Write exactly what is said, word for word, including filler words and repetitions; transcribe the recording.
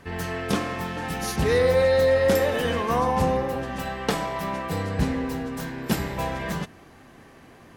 Stay alone.